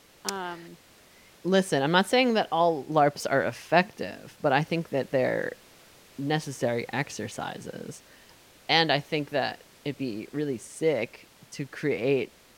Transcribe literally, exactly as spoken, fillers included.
Um, Listen, I'm not saying that all LARPs are effective, but I think that they're necessary exercises. And I think that it'd be really sick to create